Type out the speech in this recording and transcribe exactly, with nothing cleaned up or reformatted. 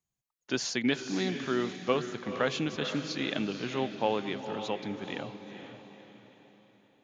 This significantly improved both the compression efficiency and the visual quality of the resulting video.